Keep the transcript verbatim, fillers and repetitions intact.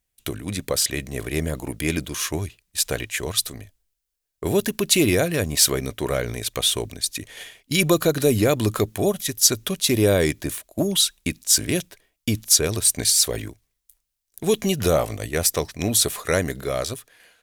то люди последнее время огрубели душой и стали черствыми. Вот и потеряли они свои натуральные способности, ибо когда яблоко портится, то теряет и вкус, и цвет, и целостность свою. Вот недавно я столкнулся в храме газов